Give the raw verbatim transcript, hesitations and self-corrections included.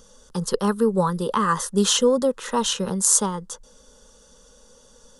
And to every one they asked, they showed their treasure and said,